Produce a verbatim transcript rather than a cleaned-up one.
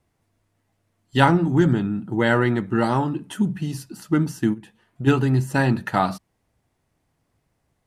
Young women wearing a brown two piece swimsuit building a sand castle.